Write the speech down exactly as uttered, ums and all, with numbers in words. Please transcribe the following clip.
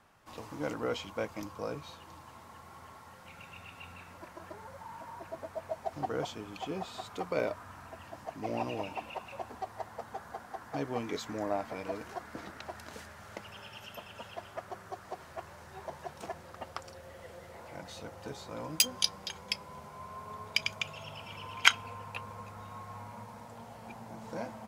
So we got our brushes back in place. The brushes are just about worn away. Maybe we can get some more life out of it. Try to slip this cylinder. Like that.